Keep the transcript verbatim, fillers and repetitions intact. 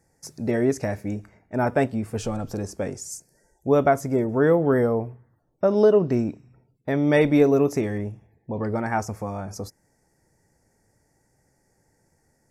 Darius Caffey, and I thank you for showing up to this space. We're about to get real, real, a little deep, and maybe a little teary, but we're gonna have some fun. So